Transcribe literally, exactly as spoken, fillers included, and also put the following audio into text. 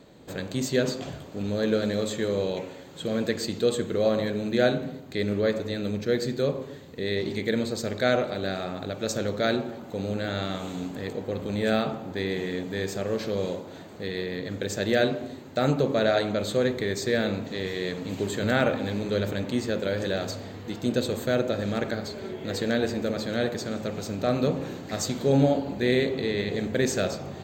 Franquicias, un modelo de negocio sumamente exitoso y probado a nivel mundial, que en Uruguay está teniendo mucho éxito eh, y que queremos acercar a la, a la plaza local como una eh, oportunidad de, de desarrollo eh, empresarial, tanto para inversores que desean eh, incursionar en el mundo de la franquicia a través de las distintas ofertas de marcas nacionales e internacionales que se van a estar presentando, así como de eh, empresas